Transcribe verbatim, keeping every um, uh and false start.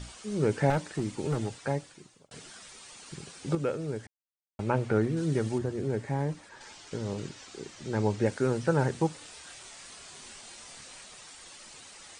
Người khác thì cũng là một cách giúp đỡ người khác, mang tới niềm vui cho những người khác, là một việc rất là hạnh phúc.